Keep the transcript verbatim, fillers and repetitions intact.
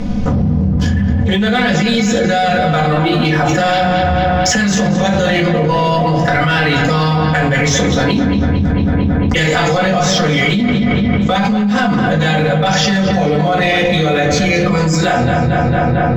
بینندگان عزیز، در برنامه هفته سر صحبت داریم با محترمه ریتا انوری سلطانی، یک افغان استرالیایی و هم در بخش پارلمان ایالتی کوینزلند